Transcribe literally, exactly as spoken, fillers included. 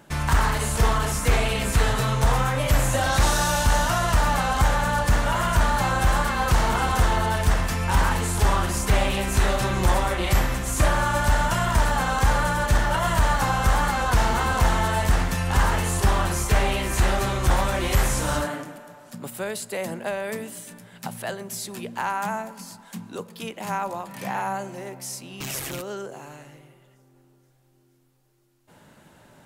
I just wanna stay until the morning sun. I just wanna stay until the morning sun. I just wanna stay until the morning sun. My first day on earth, I fell into your eyes. Look at how our galaxies collide.